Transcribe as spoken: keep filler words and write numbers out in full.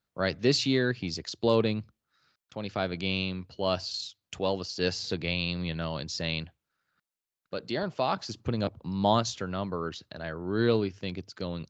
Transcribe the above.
right? This year, he's exploding, twenty-five a game plus twelve assists a game, you know, insane. But De'Aaron Fox is putting up monster numbers, and I really think it's going